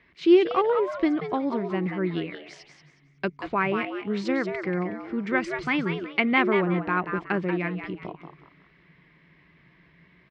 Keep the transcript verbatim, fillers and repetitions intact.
She had always been older than her years, a quiet, reserved girl who dressed plainly and never went about with other young people.